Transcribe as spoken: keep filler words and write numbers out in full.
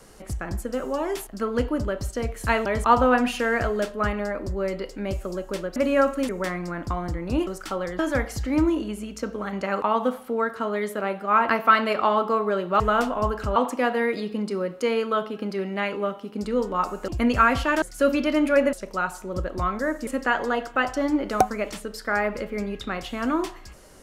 expensive it was. The liquid lipsticks, I learned, although I'm sure a lip liner would make the liquid lip video, please you're wearing one all underneath. Those colors, those are extremely easy to blend out. All the four colors that I got, I find they all go really well. Love all the colors all together. You can do a day look, you can do a night look, you can do a lot with them. And the eyeshadow, so if you did enjoy the lipstick lasts a little bit longer, if you hit that like button, don't forget to subscribe if you're new to my channel.